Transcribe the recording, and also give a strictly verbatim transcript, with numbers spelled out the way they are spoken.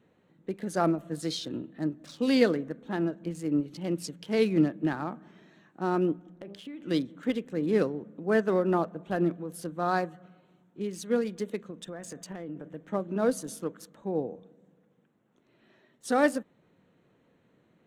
because I'm a physician, and clearly the planet is in the intensive care unit now, um, acutely, critically ill. Whether or not the planet will survive is really difficult to ascertain, but the prognosis looks poor. So as a